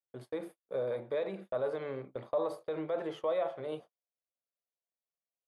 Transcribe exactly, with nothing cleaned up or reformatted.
الصيف آه، إجباري، فلازم بنخلص الترم بدري شوية عشان إيه